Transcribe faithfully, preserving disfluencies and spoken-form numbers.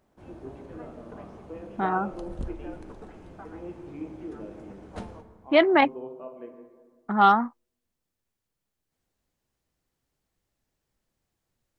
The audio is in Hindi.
हाँ यार मैं। तो दोस्त आप लेके। हाँ